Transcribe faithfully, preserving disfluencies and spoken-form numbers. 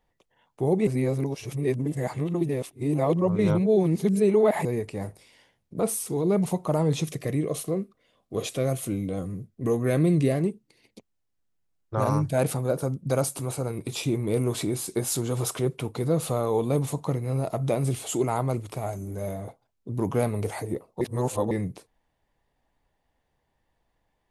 فهو بيزيد شوف من ادمي فيحملون ويدافع يلعب ربنا ويا يهمه ونسيب زي الواحد زيك يعني. بس والله بفكر اعمل شيفت كارير اصلا واشتغل في البروجرامينج يعني. لان اه انت عارف انا بدات درست مثلا اتش تي ام ال وسي اس اس وجافا سكريبت وكده، فوالله بفكر ان انا ابدا انزل في سوق العمل بتاع ال- البروجرامينج الحقيقه.